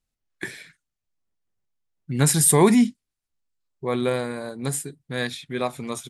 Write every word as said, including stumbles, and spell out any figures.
النسر السعودي ولا النسر؟ ماشي، بيلعب في النسر